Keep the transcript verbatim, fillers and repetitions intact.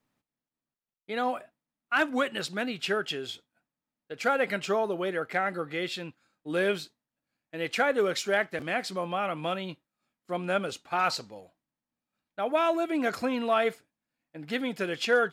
You know, I've witnessed many churches that try to control the way their congregation lives, and they try to extract the maximum amount of money from them as possible. Now, while living a clean life and giving to the church